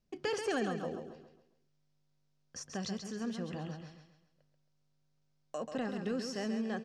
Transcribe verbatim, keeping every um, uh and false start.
Persilinovou. Stařec zamžoural. Opravdu jsem na